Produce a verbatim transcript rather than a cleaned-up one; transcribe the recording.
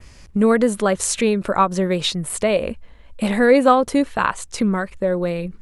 Nor does life's stream for observation stay. It hurries all too fast to mark their way.